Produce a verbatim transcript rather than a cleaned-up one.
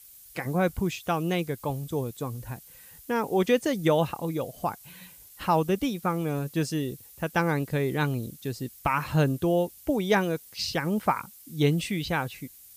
赶快 push 到那个工作的状态。那我觉得这有好有坏。好的地方呢，就是它当然可以让你就是把很多不一样的想法延续下去，